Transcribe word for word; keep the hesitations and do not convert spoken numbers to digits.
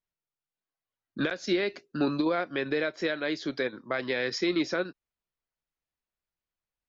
Naziek mundua menderatzea nahi zuten, baina ezin izan